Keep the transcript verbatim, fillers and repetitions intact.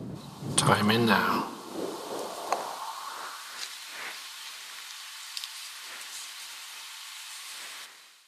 Time in now.